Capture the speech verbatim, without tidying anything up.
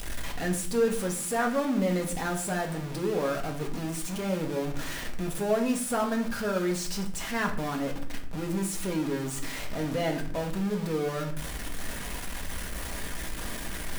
and stood for several minutes outside the door of the east gable before he summoned courage to tap on it with his fingers and then opened the door